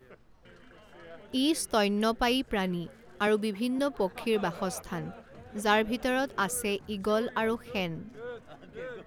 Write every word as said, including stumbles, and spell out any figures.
ই স্তন্যপায়ী প্ৰাণী আৰু বিভিন্ন পক্ষীৰ বাসস্থান, যাৰ ভিতৰত আছে ঈগল আৰু শেন।